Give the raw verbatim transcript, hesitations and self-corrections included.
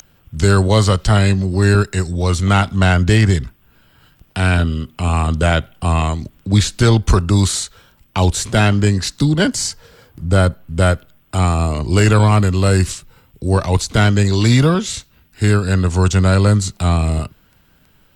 there was a time where it was not mandated, and uh, that um, we still produce outstanding students that that uh, later on in life were outstanding leaders here in the Virgin Islands. Uh,